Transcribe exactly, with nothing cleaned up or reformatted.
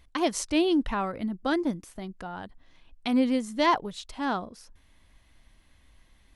I have staying power in abundance, thank God, and it is that which tells.